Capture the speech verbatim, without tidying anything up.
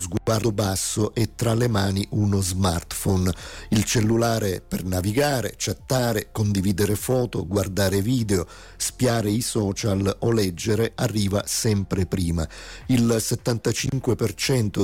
sguardo basso e tra le mani uno smartphone, il cellulare per navigare, chattare, condividere foto, guardare video, spiare i social o leggere arriva sempre prima. Il settantacinque per cento